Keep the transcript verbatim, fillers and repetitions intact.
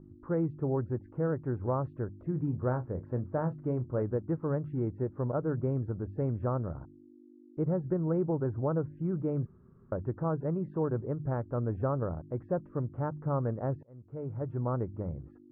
praise towards its characters roster, two D graphics and fast gameplay that differentiates it from other games of the same genre. It has been labeled as one of few games to cause any sort of impact on the genre, except from Capcom and S N K hegemonic games.